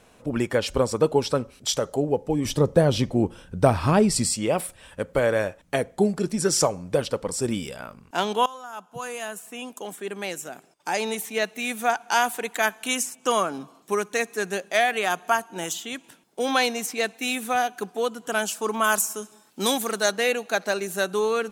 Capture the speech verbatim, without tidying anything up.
Pública Esperança da Costa destacou o apoio estratégico da I C C F para a concretização desta parceria. Angola apoia assim com firmeza a iniciativa Africa Keystone Protected Area Partnership, uma iniciativa que pode transformar-se num verdadeiro catalisador